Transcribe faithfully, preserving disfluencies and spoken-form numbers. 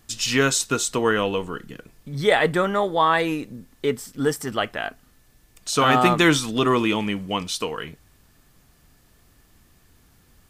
just the story all over again. Yeah, I don't know why it's listed like that. So um, I think there's literally only one story.